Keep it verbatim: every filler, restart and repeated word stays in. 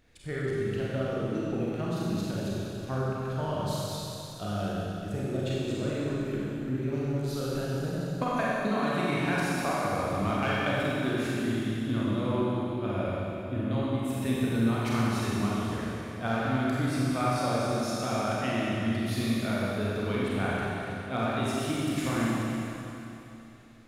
Payers be kept out of the loop when it comes to these kinds of hard costs. Uh, you think Lecce was right in revealing those uh, kinds of things? Well, I, no, I think he has to talk about them. I, I think there should be, you know, no, uh, you know, no one needs to think that they're not trying to save money here. Uh, you know, increasing class sizes uh, and reducing uh, the, the wage packet uh, is key to trying